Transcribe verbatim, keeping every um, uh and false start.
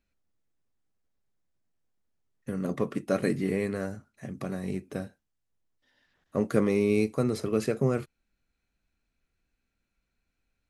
en una papita rellena, la empanadita. Aunque a mí cuando salgo así a comer,